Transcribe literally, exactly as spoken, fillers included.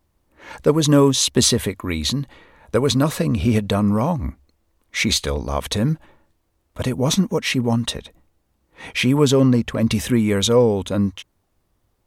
There was no specific reason. There was nothing he had done wrong. She still loved him, but it wasn't what she wanted. She was only twenty-three years old, and